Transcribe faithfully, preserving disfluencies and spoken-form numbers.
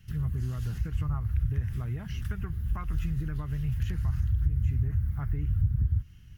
prima perioadă personal de la Iași. Pentru patru cinci zile va veni șefa clinicii de A T I